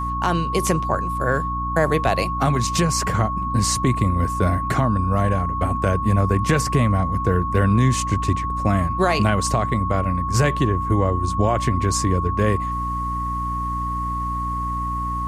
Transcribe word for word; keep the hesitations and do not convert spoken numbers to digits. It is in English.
um, it's important for, for everybody. I was just car- speaking with uh, Carmen Rideout about that. You know, they just came out with their, their new strategic plan. Right. And I was talking about an executive who I was watching just the other day.